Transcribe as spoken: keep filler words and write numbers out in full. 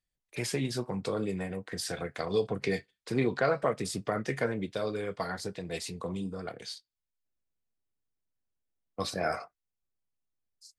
¿Qué se hizo con todo el dinero que se recaudó? Porque te digo, cada participante, cada invitado debe pagar setenta y cinco mil dólares. O sea,